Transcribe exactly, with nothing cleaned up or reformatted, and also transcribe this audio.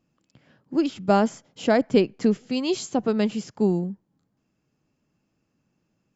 which bus should I take to Finnish Supplementary School